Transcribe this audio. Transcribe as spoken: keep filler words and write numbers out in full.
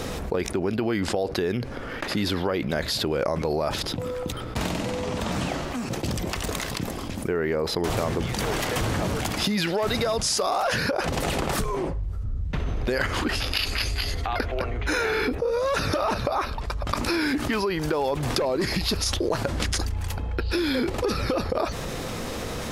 Like, the window where you vault in, he's right next to it on the left. There we go, someone found him. He's running outside! There we He was like, no, I'm done. He just left.